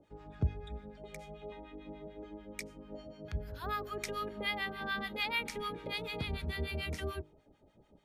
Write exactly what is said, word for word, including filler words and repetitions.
ख्वाब टूटे, वादे टूटे, दिल ये टूट